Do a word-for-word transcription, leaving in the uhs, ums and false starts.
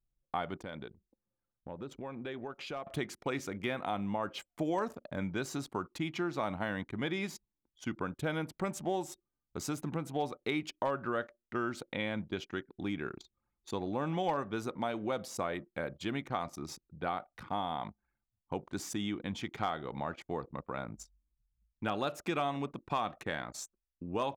I've attended. Well, this one-day workshop takes place again on March fourth, and this is for teachers on hiring committees, superintendents, principals, assistant principals, H R directors, and district leaders. So to learn more, visit my website at jimmy casas dot com. Hope to see you in Chicago, March fourth, my friends. Now let's get on with the podcast. Welcome.